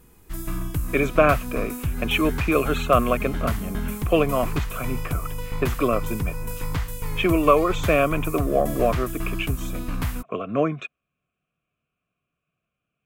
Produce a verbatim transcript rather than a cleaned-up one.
It is bath day, and she will peel her son like an onion, pulling off his tiny coat, his gloves and mittens. She will lower Sam into the warm water of the kitchen sink, will anoint